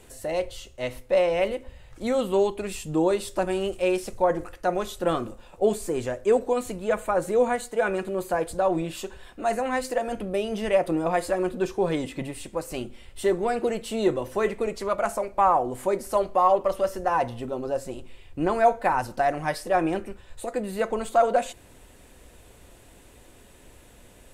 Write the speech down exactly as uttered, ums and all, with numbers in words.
sete F P L. E os outros dois também é esse código que está mostrando. Ou seja, eu conseguia fazer o rastreamento no site da Wish, mas é um rastreamento bem indireto, não é o rastreamento dos Correios, que diz tipo assim, chegou em Curitiba, foi de Curitiba para São Paulo, foi de São Paulo para sua cidade, digamos assim. Não é o caso, tá? Era um rastreamento, só que dizia quando saiu da China.